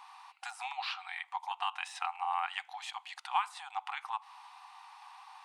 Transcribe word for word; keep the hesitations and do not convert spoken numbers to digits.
ти змушений покладатися на якусь об'єктивацію, наприклад,